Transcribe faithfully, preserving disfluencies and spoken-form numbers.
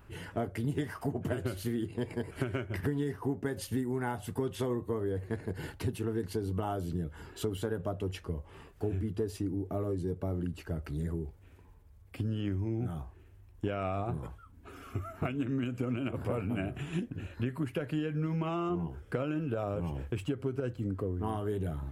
knihkupectví. Knihkupectví u nás v Kocourkově. Ten člověk se zbláznil. Sousede Patočko, koupíte si u Alojze Pavlíčka knihu. Knihu? No. Já? No. Ani mě to nenapadne. Když už taky jednu mám, no. Kalendář, no. Ještě po tatínkovi. No, vědá.